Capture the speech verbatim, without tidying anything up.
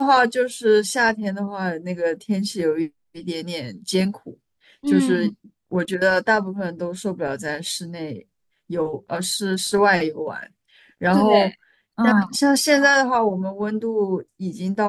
话就是夏天的话，那个天气有一一点点艰苦，就是嗯，我觉得大部分人都受不了在室内游，呃，室室外游玩。然对，后像嗯像现在的话，我们温度已经到